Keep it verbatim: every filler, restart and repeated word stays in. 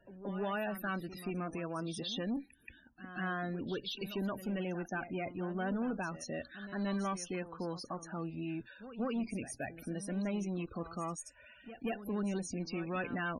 why I founded the Female D I Y Musician, and which, if you're not familiar with that yet, you'll learn all about it. And then lastly, of course, I'll tell you what you can expect from this amazing new podcast. Yep, the one you're listening to right now,